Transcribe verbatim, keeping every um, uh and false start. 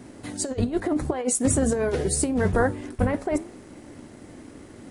so that you can place, this is a seam ripper, when I place